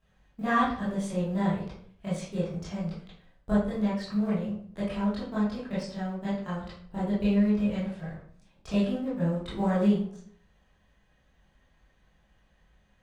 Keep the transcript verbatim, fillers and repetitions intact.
Not on the same night as he had intended, but the next morning the Count of Monte Cristo went out by the Barrier d'Enfer, taking the road to Orleans.